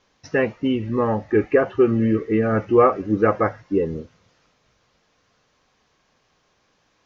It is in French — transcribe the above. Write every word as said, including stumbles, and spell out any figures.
Instinctivement que quatre murs et un toit vous appartiennent.